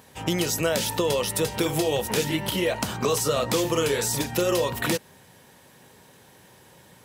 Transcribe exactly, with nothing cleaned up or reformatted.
И не знаешь, что ждет его вдалеке. Глаза добрые, свитерок в клетке.